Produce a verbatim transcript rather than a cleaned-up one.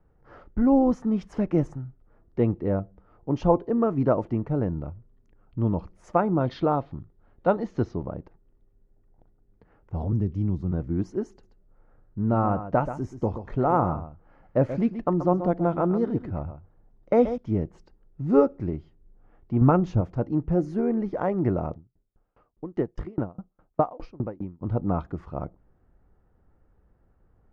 Bloß nichts vergessen, denkt er und schaut immer wieder auf den Kalender. Nur noch zweimal schlafen, dann ist es soweit. Warum der Dino so nervös ist? Na, das, das ist, ist doch klar. Er, er fliegt, fliegt am Sonntag, Sonntag nach Amerika. Amerika. Echt jetzt? Wirklich? Die Mannschaft hat ihn persönlich eingeladen. Und der Trainer war auch schon bei ihm und hat nachgefragt.